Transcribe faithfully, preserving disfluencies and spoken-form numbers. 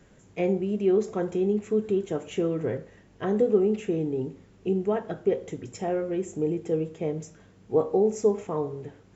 and videos containing footage of children undergoing training in what appeared to be terrorist military camps were also found.